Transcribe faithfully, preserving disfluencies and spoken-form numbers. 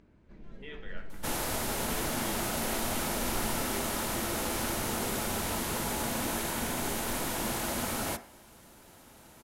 Nie brak.